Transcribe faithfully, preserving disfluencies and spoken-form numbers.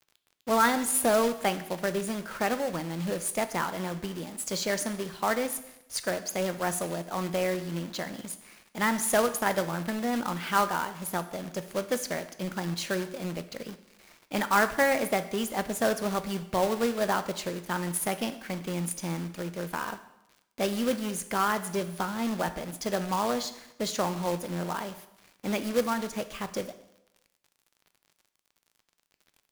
Well, I am so thankful for these incredible women who have stepped out in obedience to share some of the hardest scripts they have wrestled with on their unique journeys. And I'm so excited to learn from them on how God has helped them to flip the script and claim truth and victory. And our prayer is that these episodes will help you boldly live out the truth found in Second Corinthians ten, three through five. That you would use God's divine weapons to demolish the strongholds in your life. And that you would learn to take captive